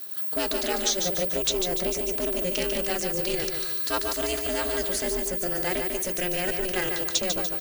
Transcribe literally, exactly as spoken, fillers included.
която трябваше да приключи на тридесет и първи декември тази година. Това потвърди в предаването Седмицата на Дарик вице-премиерът Миглена Плугчиева.